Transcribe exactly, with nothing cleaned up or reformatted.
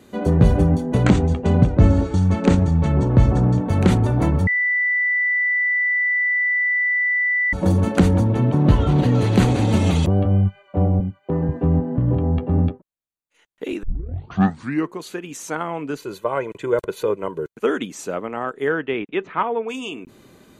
Hey, Vehicle City Sound. This is Volume two, Episode number thirty-seven, our air date. It's Halloween.